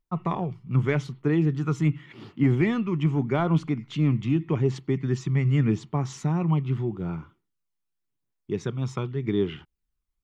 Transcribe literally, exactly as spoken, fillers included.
Natal. No verso três é dito assim: e vendo, divulgaram os que lhe tinham dito a respeito desse menino. Eles passaram a divulgar. E essa é a mensagem da igreja.